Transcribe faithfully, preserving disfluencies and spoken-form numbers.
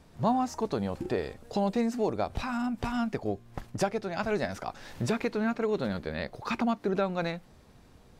回すことによってこのテニスボールがパーンパーンってこうジャケットに当たるじゃないですか。ジャケットに当たることによってね、こう固まってるダウンがね